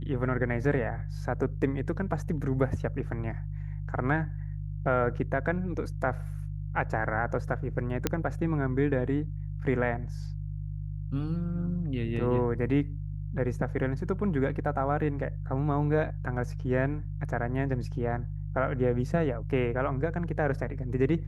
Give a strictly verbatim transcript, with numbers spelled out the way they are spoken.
event organizer ya, satu tim itu kan pasti berubah setiap eventnya. Karena uh, kita kan untuk staff acara atau staff eventnya itu kan pasti mengambil dari freelance. Hmm, iya iya. Tuh, iya. Jadi dari staff freelance itu pun juga kita tawarin kayak, kamu mau nggak tanggal sekian acaranya jam sekian. Kalau dia bisa ya oke, kalau enggak kan kita harus cari ganti. Jadi